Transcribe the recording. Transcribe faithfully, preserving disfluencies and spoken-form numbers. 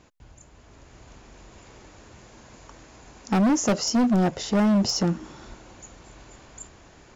а мы совсем не общаемся